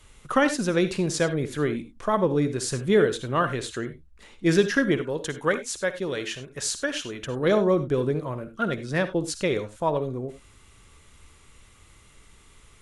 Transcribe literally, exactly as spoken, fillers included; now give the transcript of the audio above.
The crisis of eighteen seventy-three, probably the severest in our history, is attributable to great speculation, especially to railroad building on an unexampled scale following the war.